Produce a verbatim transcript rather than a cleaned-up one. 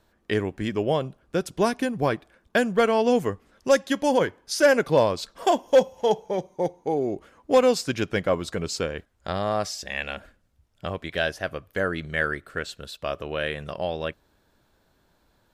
It'll be the one that's black and white and red all over, like your boy, Santa Claus. Ho, ho, ho, ho, ho, ho. What else did you think I was going to say? Ah, Santa. I hope you guys have a very Merry Christmas, by the way, and all like...